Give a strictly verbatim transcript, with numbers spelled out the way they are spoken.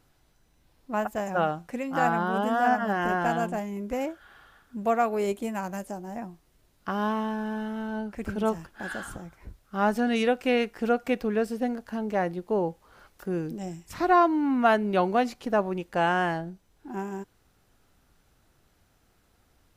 맞아요. 맞죠? 그림자는 모든 사람한테 아, 따라다니는데 뭐라고 얘기는 안 하잖아요. 아, 그렇, 그림자 맞았어요. 아, 저는 이렇게, 그렇게 돌려서 생각한 게 아니고, 그, 네. 사람만 연관시키다 보니까, 아,